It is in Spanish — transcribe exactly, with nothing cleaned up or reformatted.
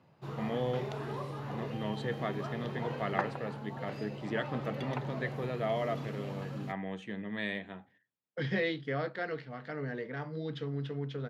¿Cómo? No, no sé, parce, es que no tengo palabras para explicarte. Quisiera contarte un montón de cosas ahora, pero la emoción no me deja. Hey, qué bacano, qué bacano, me alegra mucho, mucho, mucho